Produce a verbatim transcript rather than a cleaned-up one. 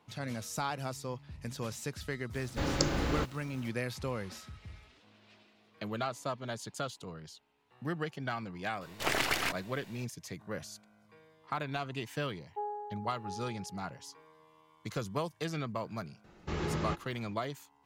turning a side hustle into a six-figure business. We're bringing you their stories. And we're not stopping at success stories. We're breaking down the reality, like what it means to take risk, how to navigate failure, and why resilience matters. Because wealth isn't about money. It's about creating a life